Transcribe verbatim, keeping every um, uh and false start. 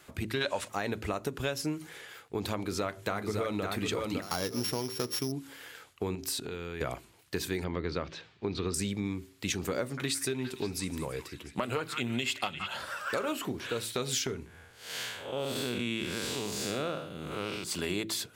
Kapitel auf eine Platte pressen und haben gesagt, da gehören gesagt, natürlich da gehören auch die alten Songs dazu. Und äh, ja, deswegen haben wir gesagt, unsere sieben, die schon veröffentlicht sind und sieben neue Titel. Man hört es ihnen nicht an. Ja, das ist gut, das, das ist schön. Das Lied